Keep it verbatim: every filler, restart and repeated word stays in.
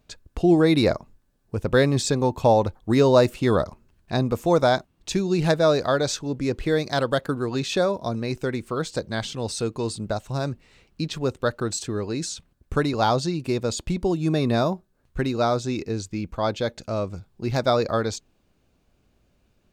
Pool Radio with a brand new single called Real Life Hero. And before that, two Lehigh Valley artists who will be appearing at a record release show on May thirty-first at National Sokos in Bethlehem, each with records to release. Pretty Lousy gave us People You May Know. Pretty Lousy is the project of Lehigh Valley artist